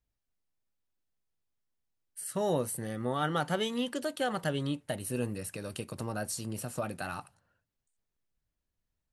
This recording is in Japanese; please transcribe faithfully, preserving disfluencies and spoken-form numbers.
そうですね。もう、あの、まあ、食べに行くときは、まあ、食べに行ったりするんですけど、結構友達に誘われたら。